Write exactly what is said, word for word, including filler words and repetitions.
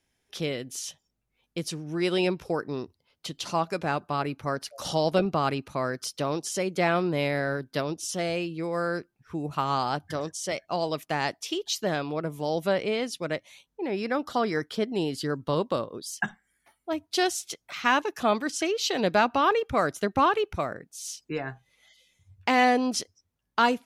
kids, it's really important to talk about body parts, call them body parts. Don't say down there. Don't say your hoo-ha. Don't say all of that. Teach them what a vulva is, what a, you know, you don't call your kidneys your bobos. Like, just have a conversation about body parts. They're body parts. Yeah. And I